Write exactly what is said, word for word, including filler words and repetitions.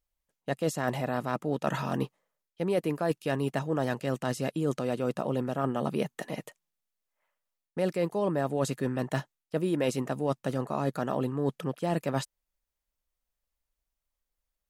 ja kesään heräävää puutarhaani, ja mietin kaikkia niitä hunajan keltaisia iltoja, joita olimme rannalla viettäneet. Melkein kolmea vuosikymmentä ja viimeisintä vuotta, jonka aikana olin muuttunut järkevästi